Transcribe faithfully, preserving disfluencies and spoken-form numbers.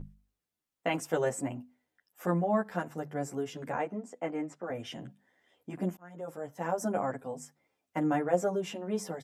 Thanks for listening. For more conflict resolution guidance and inspiration, you can find over a thousand articles and my resolution resource